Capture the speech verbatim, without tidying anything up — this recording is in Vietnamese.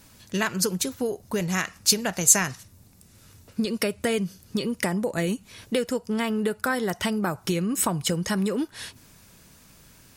lạm dụng chức vụ, quyền hạn, chiếm đoạt tài sản. Những cái tên, những cán bộ ấy đều thuộc ngành được coi là thanh bảo kiếm phòng chống tham nhũng,